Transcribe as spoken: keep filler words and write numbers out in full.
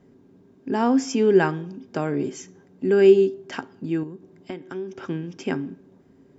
Lau Siew Lang Doris Lui Tuck Yew and Ang Peng Tiam